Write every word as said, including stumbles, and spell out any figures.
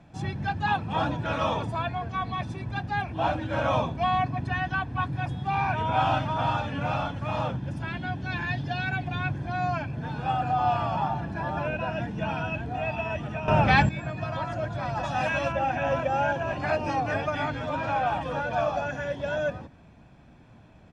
कत्ल बंद करो, किसानों का माशी कत्ल बंद करो, कौन बचाएगा पाकिस्तान? इमरान खान, इमरान खान, किसानों का है यार इमरान खान। कैदी नंबर आठ सौ चार, किसानों का है यार, कैदी नंबर आठ सौ चार, किसानों का है यार।